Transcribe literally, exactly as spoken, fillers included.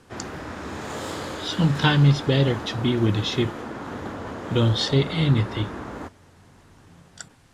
Sometimes it's better to be with the sheep who don't say anything.